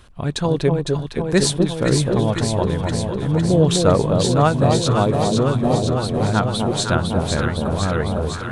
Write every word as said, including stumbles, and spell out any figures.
I told him that this was very hard upon him, and more so as neither his life nor yours perhaps would stand a fair inquiry.